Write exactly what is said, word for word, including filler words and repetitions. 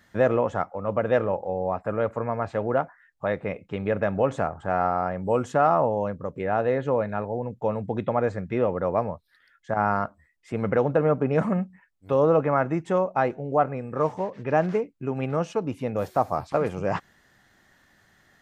perderlo, o sea, o no perderlo o hacerlo de forma más segura, joder, que, que invierta en bolsa, o sea, en bolsa o en propiedades o en algo un, con un poquito más de sentido, pero vamos, o sea, si me preguntas mi opinión, todo lo que me has dicho, hay un warning rojo grande, luminoso, diciendo estafa, ¿sabes? O sea...